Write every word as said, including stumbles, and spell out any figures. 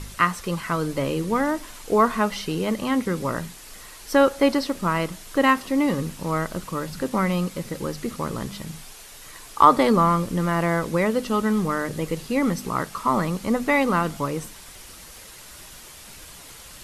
asking how they were or how she and Andrew were. So they just replied, "Good afternoon," or, of course, "Good morning" if it was before luncheon. All day long, no matter where the children were, they could hear Miss Lark calling in a very loud voice,